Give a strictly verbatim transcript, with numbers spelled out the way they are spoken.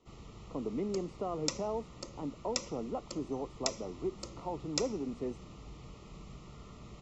condominium-style hotels, and ultra-luxe resorts like the Ritz-Carlton Residences